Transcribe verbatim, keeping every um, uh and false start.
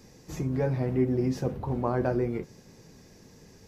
Single handedly सबको मार डालेंगे।